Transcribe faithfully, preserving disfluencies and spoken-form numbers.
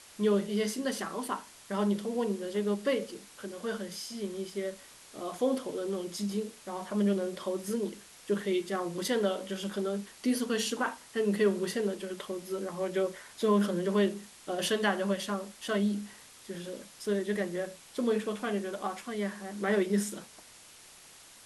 你有一些新的想法，然后你通过你的这个背景，可能会很吸引一些呃风投的那种基金，然后他们就能投资你，就可以这样无限的，就是可能第一次会失败，但你可以无限的就是投资，然后就最后可能就会呃身价就会上上亿，就是所以就感觉这么一说，突然就觉得啊，创业还蛮有意思的。